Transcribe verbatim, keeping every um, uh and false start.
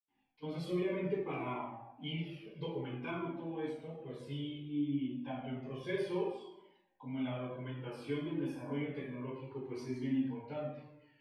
Entonces, obviamente, para ir documentando todo esto, pues sí, tanto en procesos como en la documentación y el desarrollo tecnológico, pues es bien importante.